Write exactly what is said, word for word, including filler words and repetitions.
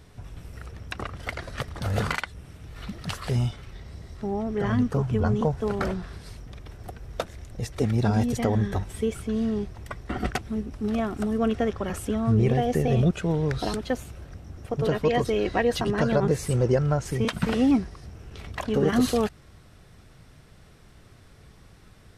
A ver, este... Oh, blanco, bonito, qué blanco. bonito. Este, mira, mira, este está bonito. Sí, sí. Muy, muy, muy bonita decoración. Mira, mira este ese, de muchos... Para muchas fotografías fotos, de varios chiquitas, tamaños. Grandes y medianas. Sí, sí. sí. Y blanco.